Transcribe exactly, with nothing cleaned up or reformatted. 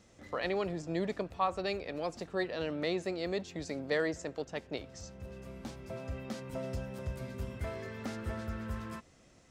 for anyone who's new to compositing and wants to create an amazing image using very simple techniques.